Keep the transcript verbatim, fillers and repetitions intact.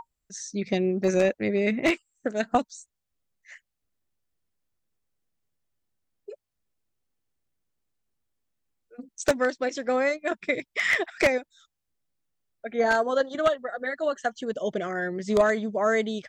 You can visit maybe if it helps. It's the first place you're going? Okay. Okay. Okay, yeah. Well then you know what? America will accept you with open arms. You are you've already